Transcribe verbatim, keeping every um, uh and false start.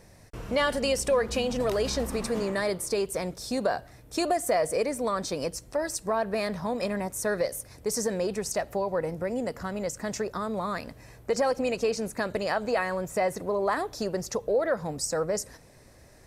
Now to the historic change in relations between the United States and Cuba. Cuba says it is launching its first broadband home internet service. This is a major step forward in bringing the communist country online. The telecommunications company of the island says it will allow Cubans to order home service